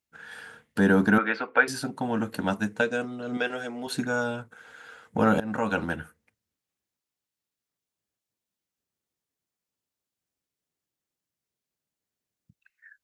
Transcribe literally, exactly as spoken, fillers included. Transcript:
Pero creo que esos países son como los que más destacan, al menos en música, bueno, en rock al menos.